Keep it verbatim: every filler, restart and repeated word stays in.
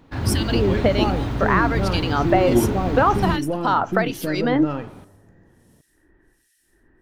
Somebody who's hitting for average, getting on base, but also has the pop. Freddie Freeman.